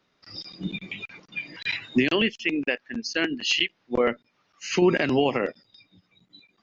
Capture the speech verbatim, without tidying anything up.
The only thing that concerned the sheep were food and water.